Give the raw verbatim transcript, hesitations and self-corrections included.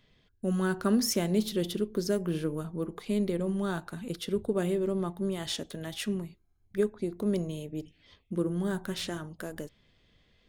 Omwaka musya n'ekiro kirikuzaguzibwa burikuhendera omwaka ekirikubaho ebiro makumi ashatu na kimwe by'okwikumi n'ebiri buri mwaka shaaha mukaaga.